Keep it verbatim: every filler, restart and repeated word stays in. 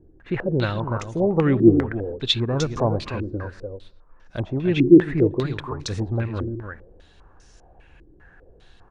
She had now got all the reward that she had ever promised herself, and she really did feel grateful to his memory.